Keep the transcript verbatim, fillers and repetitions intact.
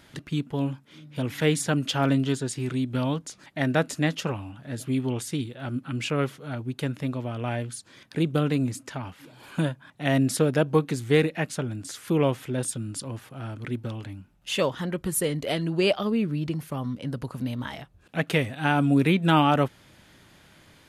The people, he'll face some challenges as he rebuilds, and that's natural, as we will see. I'm, I'm sure if uh, we can think of our lives, rebuilding is tough. And so that book is very excellent, full of lessons of uh, rebuilding. Sure, one hundred percent. And where are we reading from in the book of Nehemiah? Okay, um, we read now out of